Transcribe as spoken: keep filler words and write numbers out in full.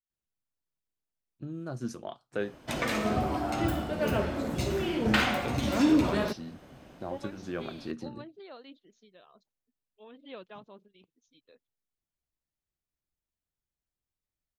嗯，那是什么啊在跟历史有关系，然后政治又蛮接近的。我们是有历史系的老师，我们是有教授是历史系的。